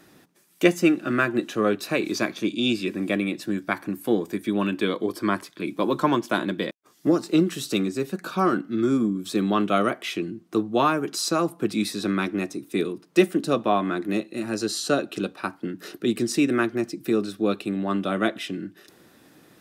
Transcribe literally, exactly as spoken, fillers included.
Getting a magnet to rotate is actually easier than getting it to move back and forth if you want to do it automatically, but we'll come on to that in a bit. What's interesting is if a current moves in one direction, the wire itself produces a magnetic field. Different to a bar magnet, it has a circular pattern, but you can see the magnetic field is working in one direction.